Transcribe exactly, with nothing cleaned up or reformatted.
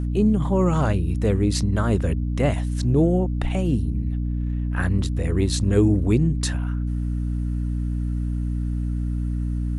In Horai there is neither death nor pain, and there is no winter.